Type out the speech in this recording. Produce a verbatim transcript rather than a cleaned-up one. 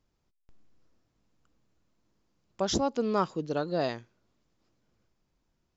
пошла ты нахуй дорогая